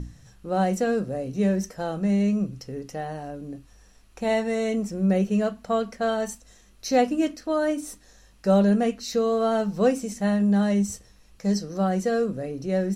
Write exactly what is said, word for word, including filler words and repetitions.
Riso Radio's coming to town. Kevin's making a podcast, checking it twice. Gotta make sure our voices sound nice, 'cause Riso Radio's